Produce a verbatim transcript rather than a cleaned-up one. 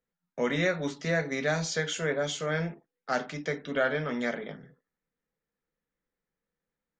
Horiek guztiak dira sexu-erasoen arkitekturaren oinarrian.